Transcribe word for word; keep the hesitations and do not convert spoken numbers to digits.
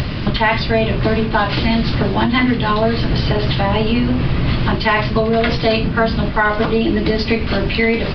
A tax rate of thirty-five cents per one hundred dollars of assessed value on taxable real estate and personal property in the district for a period of